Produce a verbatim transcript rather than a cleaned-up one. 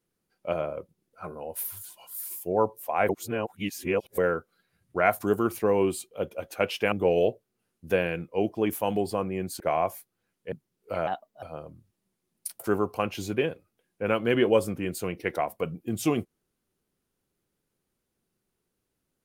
uh, I don't know, f- four, five now, where Raft River throws a, a touchdown goal, then Oakley fumbles on the inside off, and uh, um, River punches it in. And maybe it wasn't the ensuing kickoff, but ensuing